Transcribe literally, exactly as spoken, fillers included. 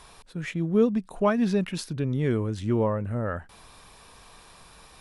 so she will be quite as interested in you as you are in her.